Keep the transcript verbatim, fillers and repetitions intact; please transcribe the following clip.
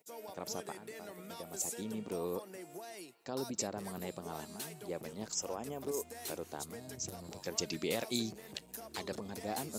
Kerap sapaan pada pemuda masa kini bro. Kalau bicara mengenai pengalaman, ya banyak seruannya bro, terutama selama bekerja di B R I. Ada penghargaan